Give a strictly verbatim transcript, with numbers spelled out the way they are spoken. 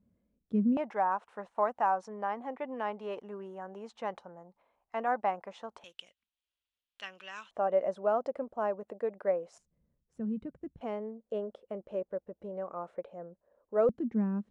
Give me a draft for four thousand nine hundred ninety-eight louis on these gentlemen, and our banker shall take it. Danglars thought it as well to comply with the good grace, so he took the pen, ink, and paper Peppino offered him, wrote the draft,